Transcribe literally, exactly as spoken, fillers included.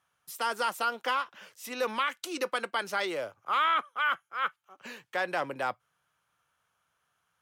Ustazah sangka, sila maki depan-depan saya. Kan dah mendapat.